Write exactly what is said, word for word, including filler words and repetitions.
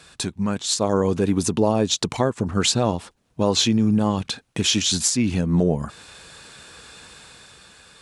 took much sorrow that he was obliged to part from herself, while she knew not if she should see him more.